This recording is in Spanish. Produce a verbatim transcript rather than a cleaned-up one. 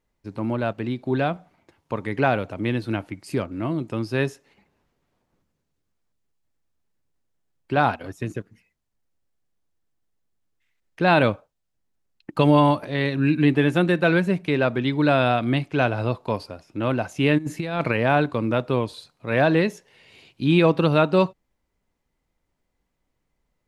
se tomó la película, porque claro, también es una ficción, ¿no? Entonces, claro, es ciencia ficción. Claro, como eh, lo interesante tal vez es que la película mezcla las dos cosas, ¿no? La ciencia real con datos reales y otros datos